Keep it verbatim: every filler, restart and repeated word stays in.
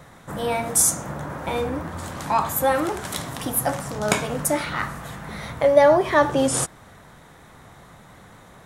and an awesome piece of clothing to have. And then we have these